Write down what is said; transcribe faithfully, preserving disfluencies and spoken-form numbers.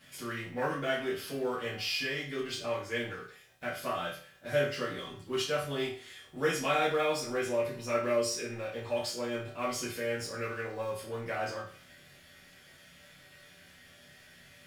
three, Marvin Bagley at four, and Shai Gilgeous-Alexander at five, ahead of Trae Young, which definitely raised my eyebrows and raised a lot of people's eyebrows in the, in Hawks land. Obviously, fans are never going to love when guys aren't